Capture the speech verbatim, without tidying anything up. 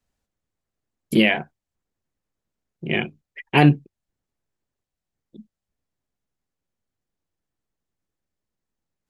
Yeah, yeah. And